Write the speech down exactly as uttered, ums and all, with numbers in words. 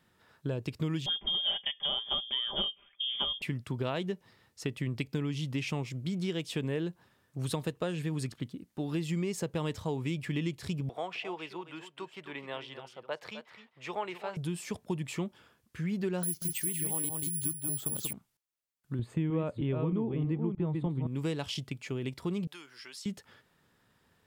La technologie Tool-to-Gride, c'est une technologie d'échange bidirectionnel. Vous en faites pas, je vais vous expliquer. Pour résumer, ça permettra au véhicule électrique branché au réseau de stocker de l'énergie dans sa batterie durant les phases de surproduction, puis de la restituer durant les pics de consommation. Le C E A et Renault ont développé ensemble une nouvelle architecture électronique de, je cite,